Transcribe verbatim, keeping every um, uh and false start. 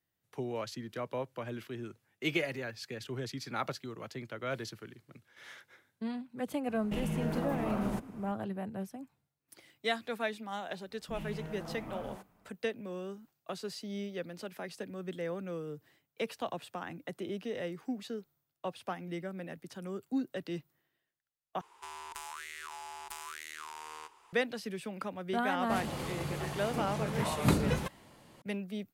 på at sige dit job op og have lidt frihed. Ikke at jeg skal stå her og sige til en arbejdsgiver, du har tænkt dig at gøre det selvfølgelig. Men... Mm. Hvad tænker du om det, Stine? Det er meget relevant også, ikke? Ja, det var faktisk meget, altså det tror jeg faktisk ikke, vi har tænkt over på den måde. Og så sige, jamen så er det faktisk den måde, vi laver noget ekstra opsparing. At det ikke er i huset, opsparing ligger, men at vi tager noget ud af det. Og ventersituationen kommer, vi ikke vil arbejde. Vi er glade for at arbejde. Men vi